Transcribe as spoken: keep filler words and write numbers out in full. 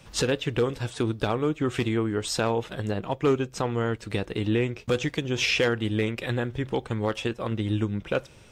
so that you don't have to download your video yourself and then upload it somewhere to get a link, but you can just share the link and then people can watch it on the Loom platform.